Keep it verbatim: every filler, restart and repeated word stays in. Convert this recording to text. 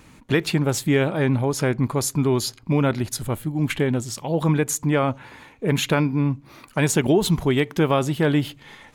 Blättchen, was wir allen Haushalten kostenlos monatlich zur Verfügung stellen. Das ist auch im letzten Jahr entstanden. Eines der großen Projekte war sicherlich